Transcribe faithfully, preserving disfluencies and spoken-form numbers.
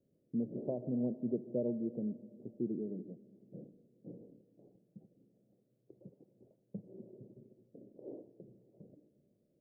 Mister Kaufman, once you get settled, you can proceed at your leisure.